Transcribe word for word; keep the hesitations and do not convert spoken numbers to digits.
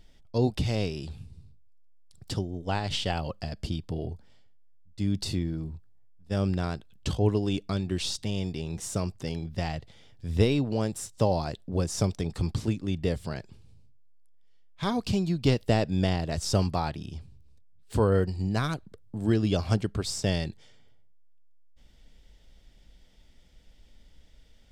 okay to lash out at people due to them not totally understanding something that they once thought was something completely different. How can you get that mad at somebody for not really one hundred percent